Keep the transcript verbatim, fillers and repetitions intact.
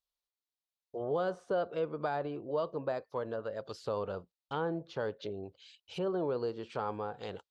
What's up, everybody? Welcome back for another episode of Unchurching, Healing Religious Trauma and